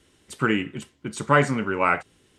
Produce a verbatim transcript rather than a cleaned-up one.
It's pretty, it's, it's surprisingly relaxed.